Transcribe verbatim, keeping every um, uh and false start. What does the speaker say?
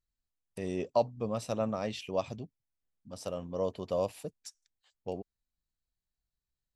إيه، اب مثلا عايش لوحده، مثلا مراته توفت، وابوه